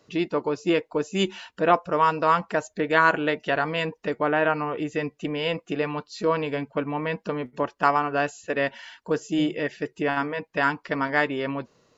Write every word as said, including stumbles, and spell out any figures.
così e così, però provando anche a spiegarle chiaramente quali erano i sentimenti, le emozioni che in quel momento mi portavano ad essere così effettivamente anche magari emotivamente